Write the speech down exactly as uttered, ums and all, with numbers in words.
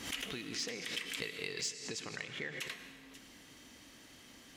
completely safe, it is this one right here.